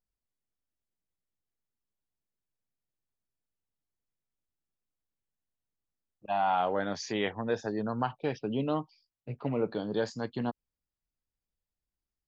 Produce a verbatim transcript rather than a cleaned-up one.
Ah, bueno, sí, es un desayuno más que desayuno, es como lo que vendría siendo aquí una...